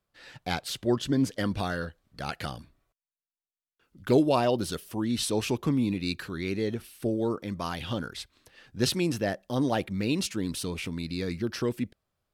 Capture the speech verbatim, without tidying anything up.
at sportsmans empire dot com. Go Wild is a free social community created for and by hunters. This means that unlike mainstream social media, your trophy